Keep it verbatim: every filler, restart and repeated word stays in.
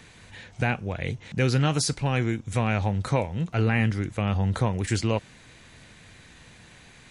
that way. There was another supply route via Hong Kong, a land route via Hong Kong, which was lost.